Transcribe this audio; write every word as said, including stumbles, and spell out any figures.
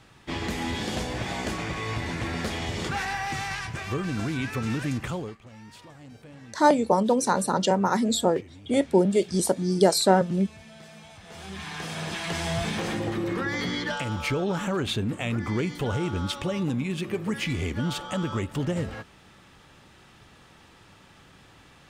他與廣東省省長馬興瑞於本月二十二日上午。And Joel Harrison and Grateful Havens playing the music of Richie Havens and the Grateful Dead.